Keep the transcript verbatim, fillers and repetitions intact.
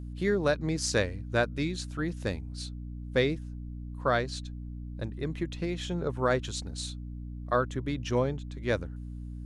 Here let me say that these three things, faith, Christ, and imputation of righteousness, are to be joined together.